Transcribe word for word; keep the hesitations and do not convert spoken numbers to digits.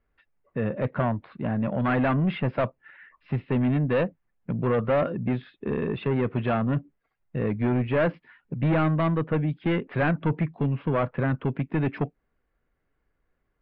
e, account yani onaylanmış hesap sisteminin de burada bir e, şey yapacağını e, göreceğiz. Bir yandan da tabii ki Trend Topic konusu var. Trend Topic'te de çok